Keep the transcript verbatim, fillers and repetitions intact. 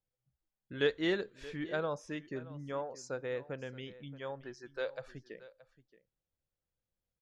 Le il fut annoncé que l'union serait renommée Union des États africains.